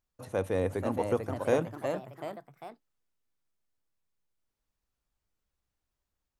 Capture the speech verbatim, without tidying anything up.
في في, في جنوب افريقيا، تخيل.